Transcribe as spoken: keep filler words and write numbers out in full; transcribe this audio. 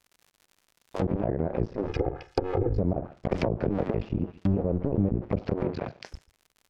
El vinagre és lleuger, emmagatzemats per tal que envelleixi i eventualment pasteuritzat.